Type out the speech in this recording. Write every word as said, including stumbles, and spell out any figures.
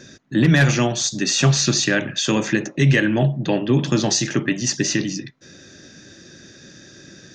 L'émergence des sciences sociales se reflète également dans d'autres encyclopédies spécialisées.